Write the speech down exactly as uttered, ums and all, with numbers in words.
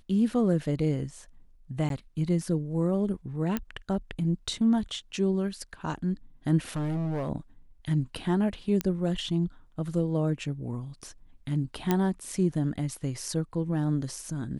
evil of it is that it is a world wrapped up in too much jewelers' cotton and fine wool, and cannot hear the rushing of the larger worlds, and cannot see them as they circle round the sun.